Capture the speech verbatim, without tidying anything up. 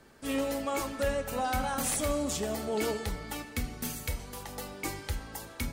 E uma declaração de amor